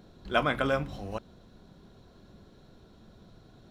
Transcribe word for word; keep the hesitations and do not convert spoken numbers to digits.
แล้วมันก็เริ่มโพส